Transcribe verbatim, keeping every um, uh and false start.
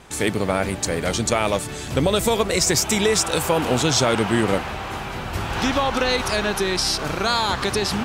februari tweeduizend twaalf. De man in vorm is de stylist van onze zuiderburen. Die bal breed en het is raak. Het is